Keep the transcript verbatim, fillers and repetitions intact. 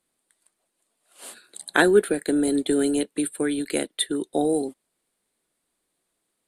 I would recommend doing it before you get too old.